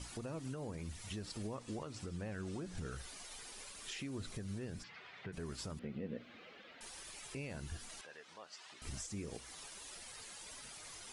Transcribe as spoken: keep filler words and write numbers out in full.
Without knowing just what was the matter with her, she was convinced that there was something in it, and that it must be concealed.